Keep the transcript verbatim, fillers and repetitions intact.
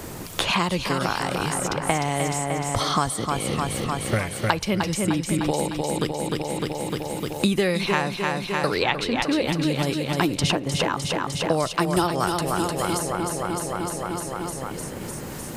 categorized as positive. Right, right. I tend to I tend see to people, people like, like, like, like, like, either have, have, have a reaction to it and be like, I need to shut this down, or I'm not allowed to feel this.